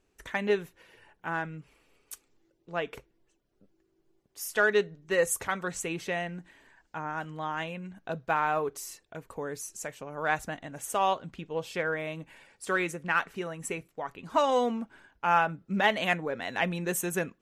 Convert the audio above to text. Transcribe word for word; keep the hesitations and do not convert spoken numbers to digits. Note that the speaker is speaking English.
kind of um, like started this conversation online about, of course, sexual harassment and assault, and people sharing stories of not feeling safe walking home, um, men and women. I mean, this isn't